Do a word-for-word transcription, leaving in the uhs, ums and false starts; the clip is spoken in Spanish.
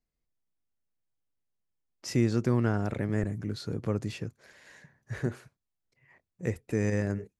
Sí, yo tengo una remera incluso de Portishead. Este,